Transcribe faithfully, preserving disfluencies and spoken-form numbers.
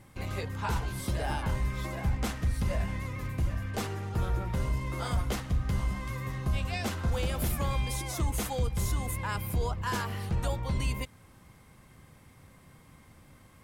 Hip hop style. Uh, where I'm from is two for a tooth, eye for eye. Don't believe it.